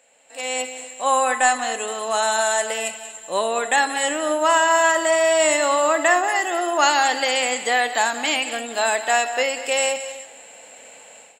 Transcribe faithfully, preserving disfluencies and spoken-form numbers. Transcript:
के ओ डमरू वाले, ओ डमरू वाले, ओ डमरू वाले, जटा में गंगा टपके।